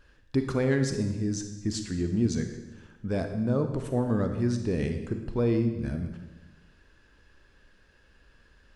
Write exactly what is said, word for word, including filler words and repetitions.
declares in his History of Music that no performer of his day could play them